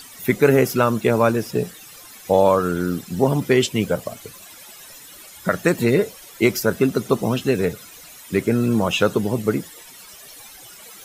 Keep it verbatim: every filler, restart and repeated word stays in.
फ़िक्र है इस्लाम के हवाले से, और वो हम पेश नहीं कर पाते। करते थे, एक सर्किल तक तो पहुँच ले रहे, लेकिन माशरा तो बहुत बड़ी